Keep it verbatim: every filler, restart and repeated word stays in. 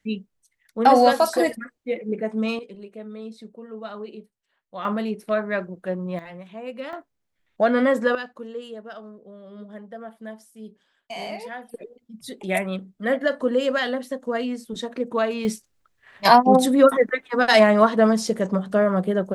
فيه. والناس هو بقى في الشارع فقرة ماشية، اللي كانت ما... اللي كان ماشي وكله بقى وقف وعمال يتفرج، وكان يعني حاجة. وانا نازلة بقى الكلية بقى و- ومهندمة في نفسي ومش عارفة ايه، يعني نازلة الكلية بقى لابسة كويس وشكل كويس، اه وتشوفي واحدة تانية بقى، يعني واحدة ماشية كانت محترمة كده